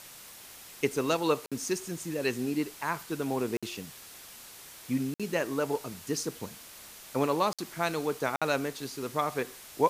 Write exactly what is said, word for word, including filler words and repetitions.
It's a level of consistency that is needed after the motivation. You need that level of discipline. And when Allah subhanahu wa ta'ala mentions to the Prophet, وَأُمِرْتُ